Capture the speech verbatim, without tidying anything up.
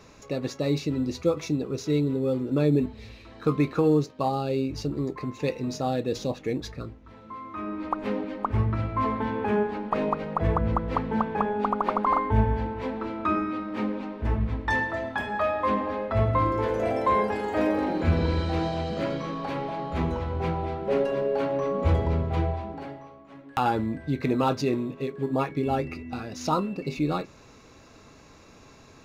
devastation and destruction that we're seeing in the world at the moment could be caused by something that can fit inside a soft drinks can. Um, you can imagine it might be like uh, sand, if you like.